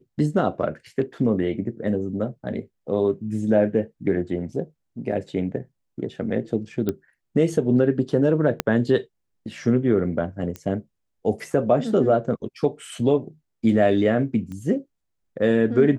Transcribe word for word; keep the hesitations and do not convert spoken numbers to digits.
Biz ne yapardık? İşte Tunalı'ya gidip en azından hani o dizilerde göreceğimizi gerçeğinde yaşamaya çalışıyorduk. Neyse bunları bir kenara bırak. Bence şunu diyorum ben hani sen ofise Hı başla hı. zaten o çok slow ilerleyen bir dizi. Ee, Hı böyle